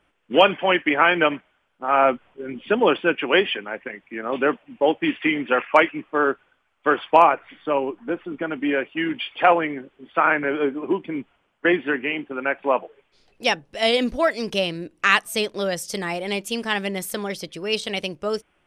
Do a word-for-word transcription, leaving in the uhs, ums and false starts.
one point behind them uh, in similar situation, I think. You know, they're both these teams are fighting for, for spots. So this is going to be a huge telling sign of who can raise their game to the next level. Yeah, an important game at Saint Louis tonight, and a team kind of in a similar situation. I think both